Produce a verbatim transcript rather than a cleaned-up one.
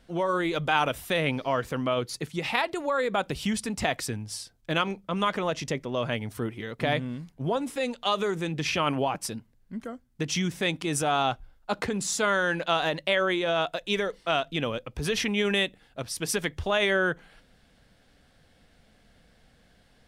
worry about a thing, Arthur Moats. If you had to worry about the Houston Texans, and I'm I'm not going to let you take the low-hanging fruit here, okay? Mm-hmm. One thing other than Deshaun Watson okay. that you think is a, a concern, uh, an area, uh, either uh, you know, a, a position unit, a specific player.